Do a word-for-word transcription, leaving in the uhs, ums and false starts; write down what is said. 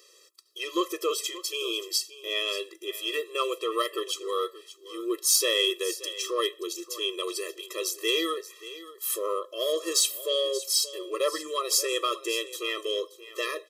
you looked at those two teams, and if you didn't know what their records were, you would say that Detroit was the team that was ahead, because they were, for all his faults and whatever you want to say about Dan Campbell, that